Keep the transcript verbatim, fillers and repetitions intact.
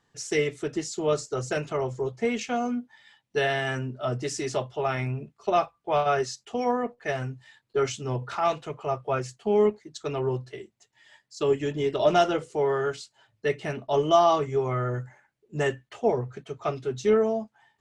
say if this was the center of rotation, then uh, this is applying clockwise torque and there's no counterclockwise torque, it's gonna rotate. So you need another force that can allow your net torque to come to zero,